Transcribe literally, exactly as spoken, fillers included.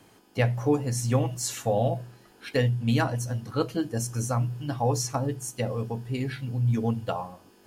Der Kohäsionsfonds stellt mehr als ein Drittel des gesamten Haushalts der Europäischen Union dar.